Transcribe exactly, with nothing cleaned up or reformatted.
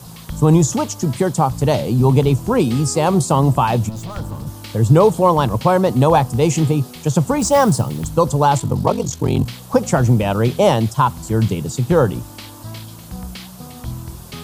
So when you switch to Pure Talk today, you'll get a free Samsung five G smartphone. There's no four-line requirement, no activation fee, just a free Samsung that's built to last with a rugged screen, quick charging battery, and top-tier data security.